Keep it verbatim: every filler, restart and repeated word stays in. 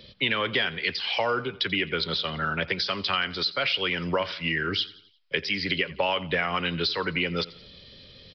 you know, again, it's hard to be a business owner. And I think sometimes, especially in rough years, it's easy to get bogged down and to sort of be in this